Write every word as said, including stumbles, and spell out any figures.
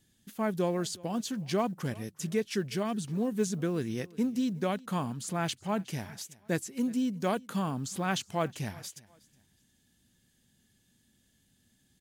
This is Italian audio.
five dollars sponsored job credit to get your jobs more visibility at Indeed.com slash podcast. That's Indeed.com slash podcast.